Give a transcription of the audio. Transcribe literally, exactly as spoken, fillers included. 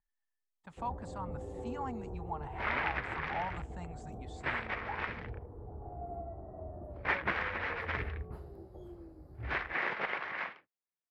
to focus on the feeling that you want to have from all the things that you see.